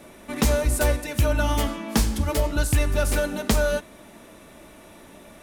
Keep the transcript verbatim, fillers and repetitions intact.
Ça a été violent, tout le monde le sait, personne ne peut.